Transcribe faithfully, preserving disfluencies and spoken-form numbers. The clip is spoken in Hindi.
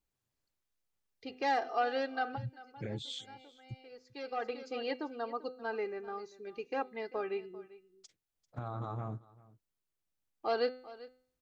ठीक है। और नमक नमक फ्रेश। जितना तुम्हें टेस्ट के अकॉर्डिंग चाहिए तुम नमक उतना ले लेना उसमें, ठीक है, अपने अकॉर्डिंग। हाँ हाँ हाँ। और